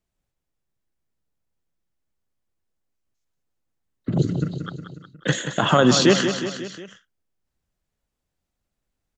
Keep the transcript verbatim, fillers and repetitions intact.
احمد الشيخ.